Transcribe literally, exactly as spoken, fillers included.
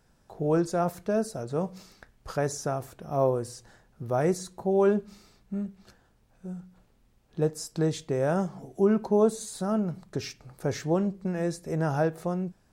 Kohlsaftes, also Presssaft aus Weißkohl, letztlich der Ulkus verschwunden ist innerhalb von